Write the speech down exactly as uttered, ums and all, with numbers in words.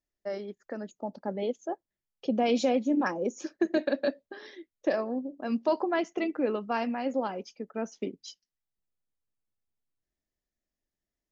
e ficando de ponta cabeça, que daí já é demais. Então, é um pouco mais tranquilo, vai mais light que o CrossFit.